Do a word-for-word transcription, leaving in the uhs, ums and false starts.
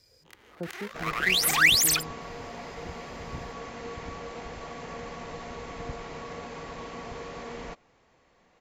Хочу смотреть видео.